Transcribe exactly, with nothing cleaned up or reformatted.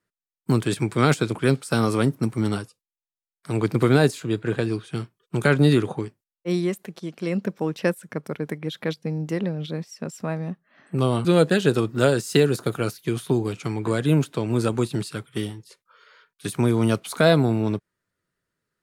Ну, то есть мы понимаем, что этому клиенту постоянно звонить и напоминать. Он говорит, напоминайте, чтобы я приходил, все. Он каждую неделю ходит. И есть такие клиенты, получается, которые, ты говоришь, каждую неделю уже все с вами. Да. Ну, опять же, это вот, да, сервис как раз-таки услуга, о чем мы говорим, что мы заботимся о клиенте. То есть мы его не отпускаем ему